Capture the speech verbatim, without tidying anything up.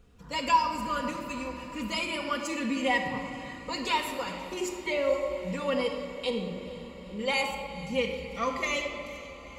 that God was going to do for you because they didn't want you to be that part. But guess what? He's still doing it anyway. Let's get it, okay?